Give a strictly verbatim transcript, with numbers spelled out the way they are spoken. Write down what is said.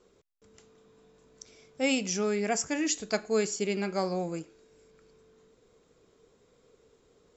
эй джой расскажи что такое сиреноголовый